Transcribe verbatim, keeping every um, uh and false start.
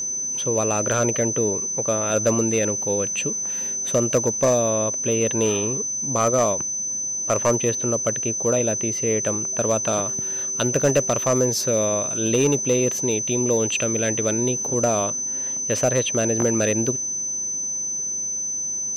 So వాళ్ళ ఆగ్రహానికంటూ ఒక అర్థం ఉంది అనుకోవచ్చు. సో అంత గొప్ప ప్లేయర్ని బాగా పర్ఫామ్ చేస్తున్నప్పటికీ కూడా ఇలా తీసేయటం, తర్వాత అంతకంటే పర్ఫార్మెన్స్ లేని ప్లేయర్స్ని టీంలో ఉంచడం, ఇలాంటివన్నీ కూడా ఎస్ఆర్హెచ్ మేనేజ్మెంట్ మరి ఎందుకు